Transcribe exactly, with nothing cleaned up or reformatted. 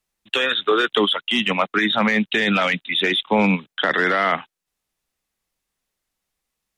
Estoy en el sector de Teusaquillo, más precisamente en la veintiséis con carrera